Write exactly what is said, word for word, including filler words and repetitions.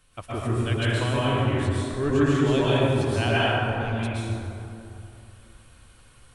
After, After the next five years, Persia's life is that